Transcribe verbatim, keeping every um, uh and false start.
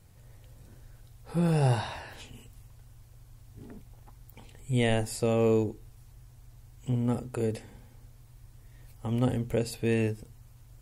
Yeah, so not good. I'm not impressed with